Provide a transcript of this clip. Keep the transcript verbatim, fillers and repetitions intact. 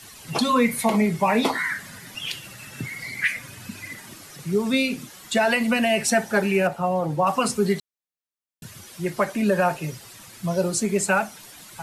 Do it for me, buddy. UV challenge मैंने accept कर लिया था और वापस तुझे ये पट्टी लगा के, मगर उसी के साथ